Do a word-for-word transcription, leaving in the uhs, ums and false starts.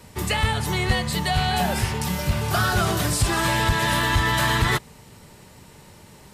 Tells me that she does follow the sign.